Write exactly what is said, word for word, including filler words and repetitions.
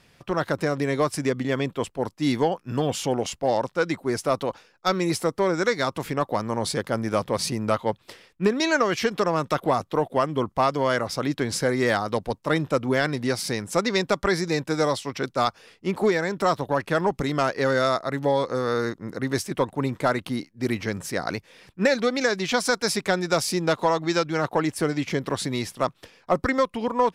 Una catena di negozi di abbigliamento sportivo, non solo sport, di cui è stato amministratore delegato fino a quando non si è candidato a sindaco. Nel millenovecentonovantaquattro, quando il Padova era salito in Serie A dopo trentadue anni di assenza, diventa presidente della società, in cui era entrato qualche anno prima e aveva rivo- eh, rivestito alcuni incarichi dirigenziali. Nel duemiladiciassette si candida a sindaco alla guida di una coalizione di centrosinistra. Al primo turno